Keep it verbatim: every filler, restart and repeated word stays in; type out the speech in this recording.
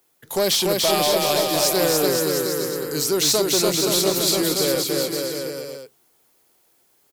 The question, question about, about is, there, is, there, is there something under the surface here that